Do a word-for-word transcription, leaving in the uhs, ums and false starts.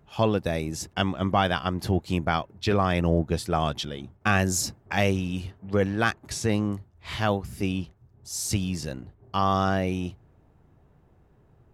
holidays, and, and by that I'm talking about July and August largely, as a relaxing, healthy season. I